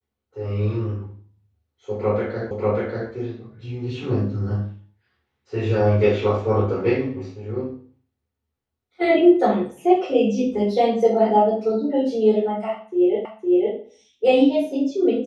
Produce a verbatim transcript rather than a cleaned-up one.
tem sua própria, car- sua própria carteira de investimento, né? Você já investe lá fora também, no exterior? É, então, você acredita que antes eu guardava todo o meu dinheiro na carteira, carteira, e aí recentemente